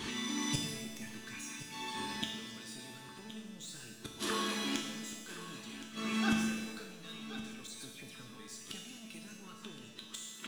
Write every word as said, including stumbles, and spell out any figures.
Vente a tu casa. El hombre se levantó de un salto, en su camilla, y salió caminando entre los trabajadores que habían quedado atónitos.